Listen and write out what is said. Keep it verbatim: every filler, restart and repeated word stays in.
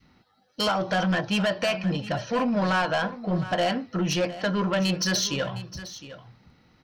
L'alternativa tècnica formulada comprèn projecte d'urbanització.